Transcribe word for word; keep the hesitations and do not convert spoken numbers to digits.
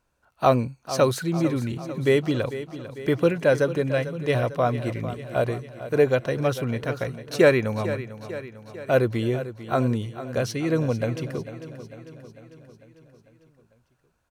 आं सावस्रि मिरुनि बे बिलआव बेफोर दाजाबदेरनाय देहा फाहामगिरिनि आरो रोगाथाइ मासुलनि थाखाय थियारि नङामोन, आरो बेयो आंनि गासै रोंमोनदांथिखौ